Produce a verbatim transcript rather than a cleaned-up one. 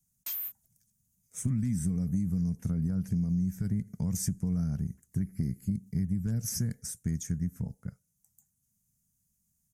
Sull'isola vivono tra gli altri mammiferi orsi polari, trichechi e diverse specie di foca.